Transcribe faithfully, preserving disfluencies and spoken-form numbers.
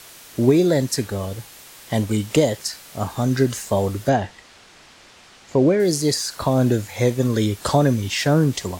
we lend to God, and we get a hundredfold back. For where is this kind of heavenly economy shown to us?